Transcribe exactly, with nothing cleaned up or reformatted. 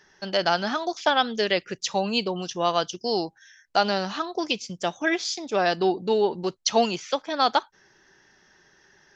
근데 나는 한국 사람들의 그 정이 너무 좋아가지고 나는 한국이 진짜 훨씬 좋아요. 너, 너 뭐 정 있어? 캐나다?